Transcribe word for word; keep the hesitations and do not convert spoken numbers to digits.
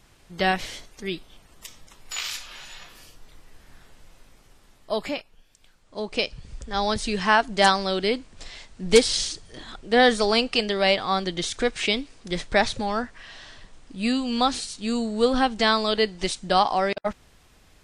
dash three. Okay, okay. Now once you have downloaded this, there's a link in the right on the description. Just press more. You must, you will have downloaded this .rar